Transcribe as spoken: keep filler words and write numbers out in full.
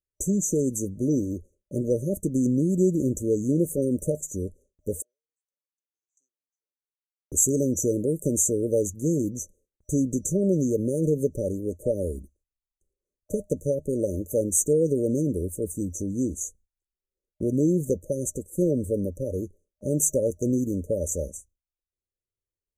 two shades of blue and will have to be kneaded into a uniform texture. The sealing chamber can serve as gauge to determine the amount of the putty required. Cut the proper length and store the remainder for future use. Remove the plastic film from the putty and start the kneading process.